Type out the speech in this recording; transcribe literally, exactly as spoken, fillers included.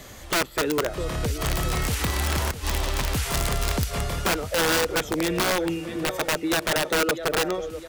torceduras. Bueno, eh, resumiendo, una zapatilla para todos los terrenos.